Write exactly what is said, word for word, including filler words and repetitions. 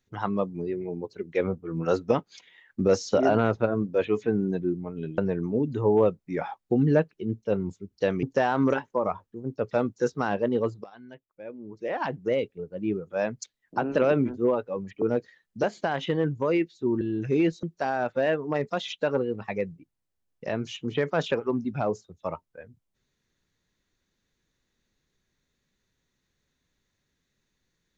محمد منير مطرب جامد بالمناسبة. بس انا جدا. فاهم بشوف ان الم- ان المود هو بيحكم لك انت المفروض تعمل. انت يا عم رايح فرح، شوف انت فاهم بتسمع اغاني غصب عنك فاهم، وتلاقيها عاجباك الغريبه فاهم، حتى لو هي مش مم. ذوقك او مش لونك، بس عشان الفايبس والهيص انت فاهم، وما ينفعش تشتغل غير الحاجات دي. يعني مش مش هينفع تشغلهم ديب هاوس في الفرح فاهم.